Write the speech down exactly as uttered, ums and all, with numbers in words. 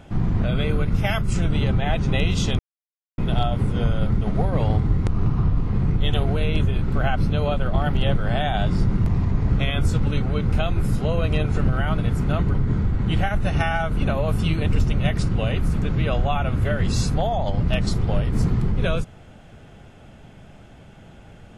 Uh, they would capture the imagination of the, the world in a way that perhaps no other army ever has, and simply would come flowing in from around in its number. You'd have to have, you know, a few interesting exploits. There'd be a lot of very small exploits, you know.